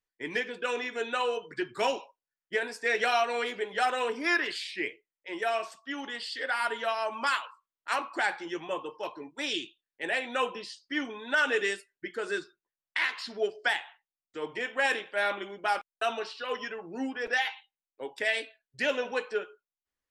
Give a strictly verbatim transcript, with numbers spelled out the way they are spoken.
And niggas don't even know the GOAT. You understand? Y'all don't even, y'all don't hear this shit. And y'all spew this shit out of y'all mouth. I'm cracking your motherfucking wig. And ain't no dispute none of this because it's actual fact. So get ready, family. We about to, I'm going to show you the root of that, okay? Dealing with the